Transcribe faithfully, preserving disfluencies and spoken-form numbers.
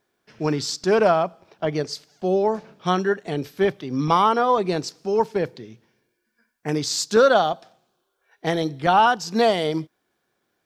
when he stood up against four hundred fifty, mono against four hundred fifty, and he stood up, and in God's name,